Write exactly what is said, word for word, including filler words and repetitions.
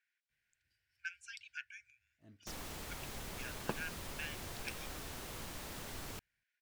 น้ำใสที่ผัดด้วยหมู